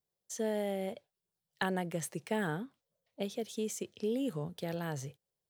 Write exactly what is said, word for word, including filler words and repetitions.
σε, αναγκαστικά έχει αρχίσει λίγο και αλλάζει